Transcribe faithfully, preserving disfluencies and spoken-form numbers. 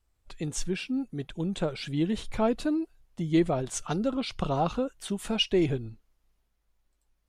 Inzwischen mitunter Schwierigkeiten, die jeweils andere Sprache zu verstehen.